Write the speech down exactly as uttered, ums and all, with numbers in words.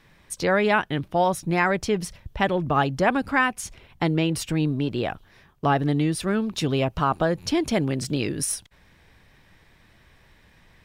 hysteria and false narratives peddled by Democrats and mainstream media. Live in the newsroom, Juliette Papa, ten ten Wins News.